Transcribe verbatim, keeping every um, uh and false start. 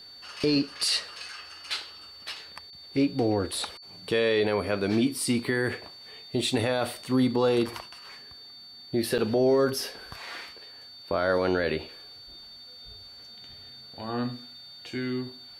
eight, eight boards. Okay, now we have the Meat Seeker, inch and a half, three blade, new set of boards. Fire when ready. One, two,